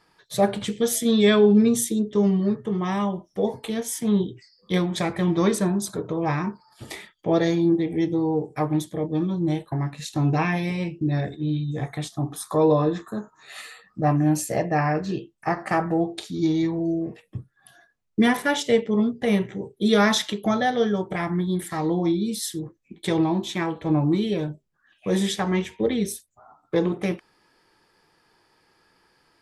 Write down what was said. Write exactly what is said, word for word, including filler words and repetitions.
Só que, tipo assim, eu me sinto muito mal, porque, assim, eu já tenho dois anos que eu tô lá, porém, devido a alguns problemas, né, como a questão da hérnia e a questão psicológica da minha ansiedade, acabou que eu me afastei por um tempo. E eu acho que quando ela olhou para mim e falou isso, que eu não tinha autonomia, foi justamente por isso, pelo tempo